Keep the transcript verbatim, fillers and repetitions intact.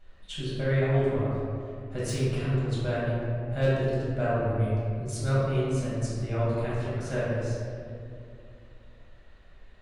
She was a very old wife, had seen candles burning, heard the little bell ringing, and smelt the incense of the old Catholic service.